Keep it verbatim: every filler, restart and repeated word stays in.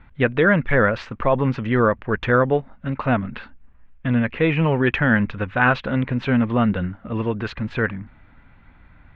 Yet there in Paris the problems of Europe were terrible and clement, and an occasional return to the vast unconcern of London a little disconcerting.